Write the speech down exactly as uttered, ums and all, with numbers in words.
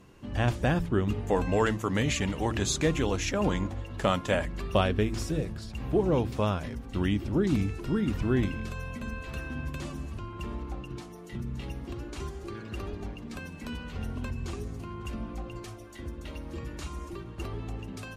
half bathroom. For more information or to schedule a showing, contact five eight six, four oh five, three three three three.